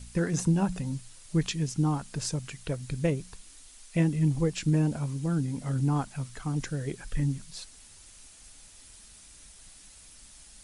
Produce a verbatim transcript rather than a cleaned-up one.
There is nothing which is not the subject of debate, and in which men of learning are not of contrary opinions.